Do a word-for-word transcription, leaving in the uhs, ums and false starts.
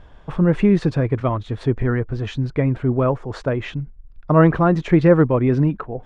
often refuse to take advantage of superior positions gained through wealth or station, and are inclined to treat everybody as an equal.